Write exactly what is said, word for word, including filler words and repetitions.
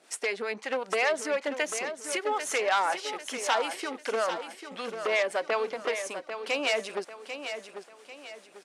estejam entre o dez e oitenta e cinco. Se você acha que sair filtrando do dez até oitenta e cinco quem é divisor,